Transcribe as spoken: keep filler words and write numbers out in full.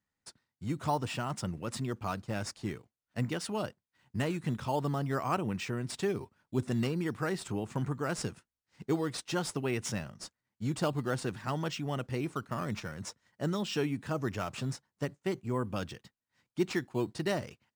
You call the shots on what's in your podcast queue. And guess what? Now you can call them on your auto insurance too with the Name Your Price tool from Progressive. It works just the way it sounds. You tell Progressive how much you want to pay for car insurance, and they'll show you coverage options that fit your budget. Get your quote today